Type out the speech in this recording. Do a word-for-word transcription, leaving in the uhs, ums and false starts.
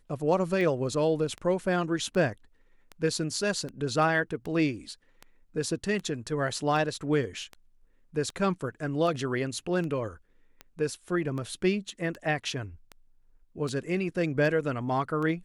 Of what avail was all this profound respect, this incessant desire to please, this attention to our slightest wish, this comfort and luxury and splendor, this freedom of speech and action? Was it anything better than a mockery?